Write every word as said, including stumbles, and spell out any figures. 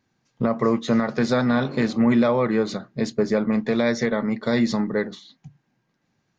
La producción artesanal es muy laboriosa, especialmente la de cerámica y sombreros.